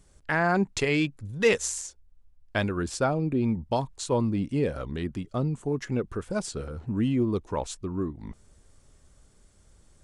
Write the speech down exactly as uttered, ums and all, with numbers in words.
And take this!" And a resounding box on the ear made the unfortunate professor reel across the room.